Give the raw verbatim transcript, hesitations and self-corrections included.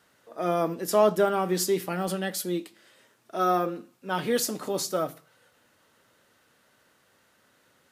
Um, it's all done, obviously. Finals are next week. Um, now, here's some cool stuff.